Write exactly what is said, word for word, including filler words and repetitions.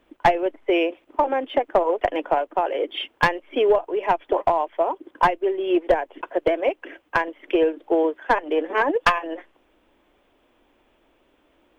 I would say come and check out Technical College and see what we have to offer. I believe that academic and skills goes hand in hand, and